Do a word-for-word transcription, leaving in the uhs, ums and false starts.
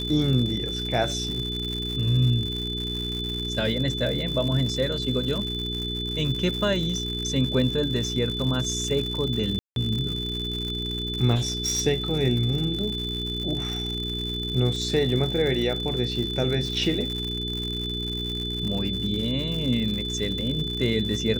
indios, casi. Mm. Está bien, está bien. Vamos en cero, sigo yo. ¿En qué país se encuentra el desierto más seco del mundo? ¿Más seco del mundo? Uf, no sé, yo me atrevería por decir tal vez Chile. Muy bien, excelente. El desierto